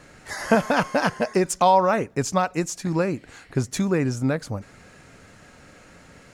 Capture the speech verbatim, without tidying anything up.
It's all right. It's not, it's too late, because too late is the next one.